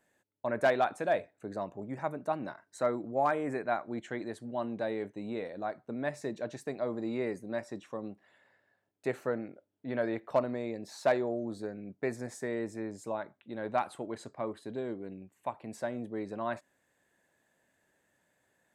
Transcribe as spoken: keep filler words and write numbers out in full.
On a day like today, for example, you haven't done that. So why is it that we treat this one day of the year? Like the message, I just think over the years, the message from different, you know, the economy and sales and businesses is like, you know, that's what we're supposed to do. And fucking Sainsbury's and I